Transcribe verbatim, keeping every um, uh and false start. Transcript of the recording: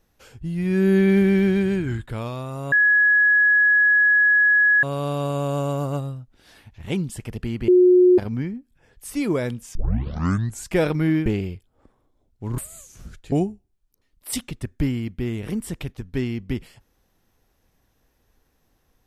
ゆかRinsekete baby Skarmu Ziuens Skarmu B O Zikete baby Rinsekete baby